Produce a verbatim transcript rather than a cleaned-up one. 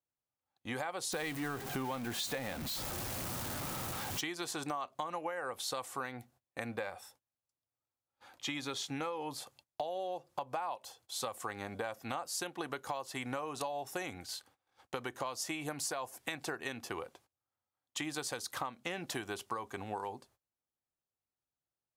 You have a Savior who understands. Jesus is not unaware of suffering and death. Jesus knows all about suffering and death, not simply because he knows all things, but because he himself entered into it. Jesus has come into this broken world.